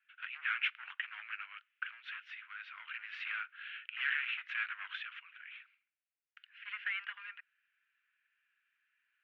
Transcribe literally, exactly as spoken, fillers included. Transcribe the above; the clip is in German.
in Anspruch genommen, aber grundsätzlich war es auch eine sehr lehrreiche Zeit, aber auch sehr erfolgreich. Viele Veränderungen